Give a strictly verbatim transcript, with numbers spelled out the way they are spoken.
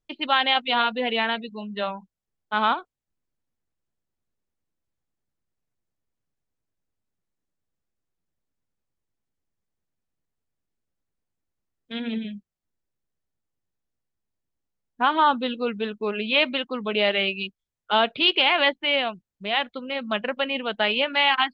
इसी बहाने आप यहाँ भी हरियाणा भी घूम जाओ। हाँ हाँ। हम्म हम्म हम्म। हाँ हाँ बिल्कुल बिल्कुल, ये बिल्कुल बढ़िया रहेगी। अ, ठीक है वैसे। अ, यार तुमने मटर पनीर बताई है, मैं आज